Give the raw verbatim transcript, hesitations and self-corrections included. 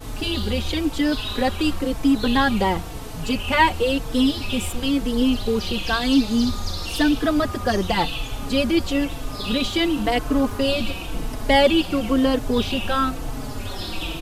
कि वृषण च प्रतिकृति बनांदा ऐ, जित्थै एह् केईं किस्में दियें कोशिकाएं गी संक्रमत करदा ऐ, जेह्दे च वृषण मैक्रोफेज, पेरिटुबुलर कोशिकां,